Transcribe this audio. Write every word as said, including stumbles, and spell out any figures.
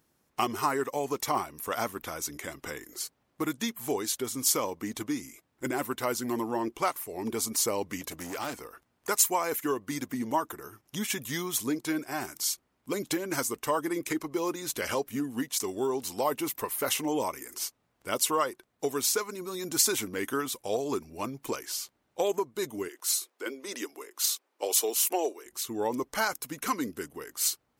I'm hired all the time for advertising campaigns, but a deep voice doesn't sell B two B, and advertising on the wrong platform doesn't sell B two B either. That's why if you're a B two B marketer, you should use LinkedIn Ads. LinkedIn has the targeting capabilities to help you reach the world's largest professional audience. That's right, over seventy million decision makers all in one place. All the big wigs, then medium wigs, also small wigs who are on the path to becoming big wigs.